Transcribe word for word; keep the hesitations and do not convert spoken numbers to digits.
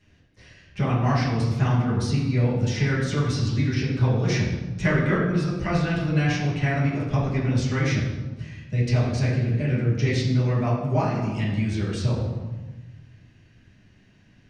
John Marshall is the founder and C E O of the Shared Services Leadership Coalition. Terry Gerton is the president of the National Academy of Public Administration. They tell executive editor Jason Miller about why the end user is so